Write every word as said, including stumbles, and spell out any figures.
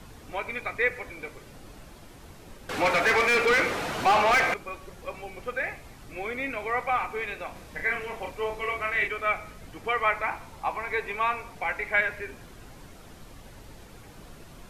মই কিন্তু তাতে প্ৰতিনিধিত্ব কৰিম মই তাতে প্ৰতিনিধিত্ব কৰিম বা মই মুঠতে মোহিনী নগৰৰ পৰা আঁতৰি নাযাওঁ সেইকাৰণে মোৰ শত্ৰুসকলৰ কাৰণে এইটো এটা দুখৰ বাৰ্তা আপোনালোকে যিমান পাৰ্টি খাই আছিল